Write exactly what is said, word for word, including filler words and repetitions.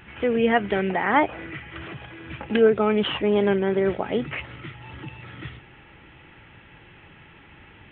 After we have done that, you are going to string in another white.